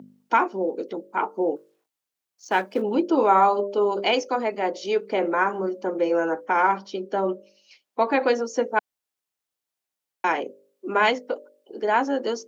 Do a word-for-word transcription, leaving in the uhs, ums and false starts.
Pavor, eu tenho pavor. Sabe que é muito alto, é escorregadio, porque é mármore também lá na parte, então qualquer coisa você vai, mas graças a Deus